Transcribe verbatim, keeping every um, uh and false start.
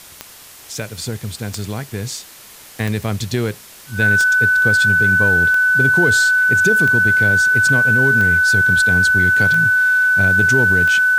set of circumstances like this. And if I'm to do it, then it's a question of being bold. But of course, it's difficult because it's not an ordinary circumstance where you're cutting uh, the drawbridge.